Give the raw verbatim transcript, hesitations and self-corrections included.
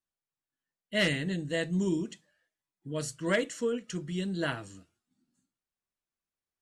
And in that mood he was grateful to be in love.